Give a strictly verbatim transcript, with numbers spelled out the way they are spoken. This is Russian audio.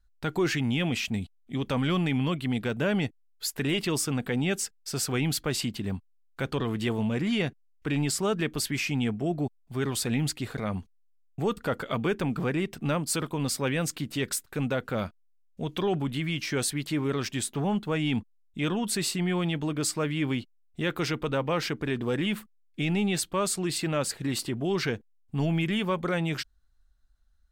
такой же немощный и утомленный многими годами, встретился, наконец, со своим Спасителем, которого Дева Мария принесла для посвящения Богу в Иерусалимский храм. Вот как об этом говорит нам церковнославянский текст Кандака. «Утробу девичью осветивой Рождеством Твоим, и руце Симеоне благословивой, якоже подобаше предварив, и ныне спаслыси нас, Христе Боже, но умери в обраних